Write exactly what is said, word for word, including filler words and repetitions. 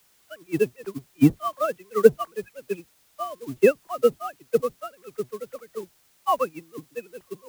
സംഗീതജ്ഞരും ഈ സാമ്രാജ്യങ്ങളുടെ സംരക്ഷണത്തിൽ സാമൂഹ്യ മത സാഹിത്യ പ്രസ്ഥാനങ്ങൾക്ക് തുടക്കമിട്ടു. അവ ഇന്നും നിലനിൽക്കുന്നു.